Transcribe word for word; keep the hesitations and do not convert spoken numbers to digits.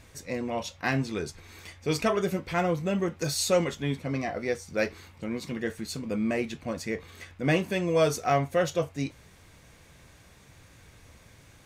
in Los Angeles. So there's a couple of different panels. Number, there's so much news coming out of yesterday, so I'm just going to go through some of the major points here. The main thing was, um, first off, the